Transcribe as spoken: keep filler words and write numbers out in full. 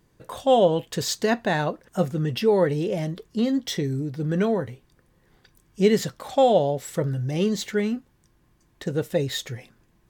call to step out of the majority and into the minority. It is a call from the mainstream to the faith stream.